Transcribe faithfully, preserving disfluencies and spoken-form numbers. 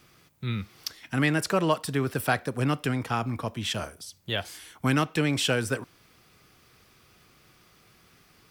Mm. And I mean, that's got a lot to do with the fact that we're not doing carbon copy shows. Yes. We're not doing shows that